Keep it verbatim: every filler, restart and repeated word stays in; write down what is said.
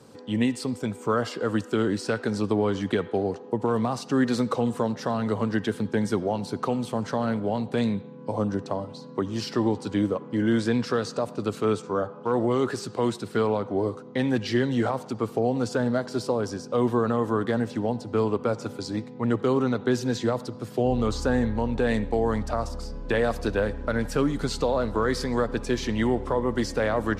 You need something fresh every thirty seconds, otherwise you get bored. But bro, mastery doesn't come from trying a hundred different things at once. It comes from trying one thing a hundred times. But you struggle to do that. You lose interest after the first rep. Bro, work is supposed to feel like work. In the gym, you have to perform the same exercises over and over again if you want to build a better physique. When you're building a business, you have to perform those same mundane, boring tasks day after day. And until you can start embracing repetition, you will probably stay average